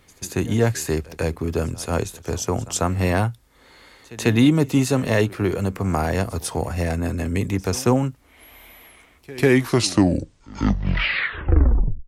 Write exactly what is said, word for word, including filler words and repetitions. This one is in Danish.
i accept af guddommens højeste person som herre. Til lige med de, som er i kløerne på Maya og tror, herren er en almindelig person, kan ikke forstå